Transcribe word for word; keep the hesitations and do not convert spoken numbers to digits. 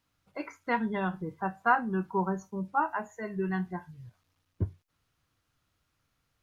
L'extérieur des façades ne correspond pas à celle de l'intérieur.